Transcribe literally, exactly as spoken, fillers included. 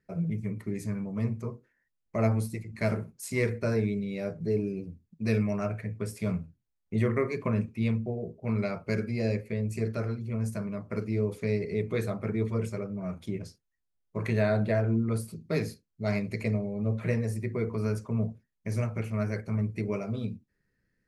la religión que hubiese en el momento, para justificar cierta divinidad del, del monarca en cuestión. Y yo creo que con el tiempo, con la pérdida de fe en ciertas religiones, también han perdido fe, eh, pues han perdido fuerza las monarquías, porque ya, ya los, pues, la gente que no, no cree en ese tipo de cosas es como, es una persona exactamente igual a mí.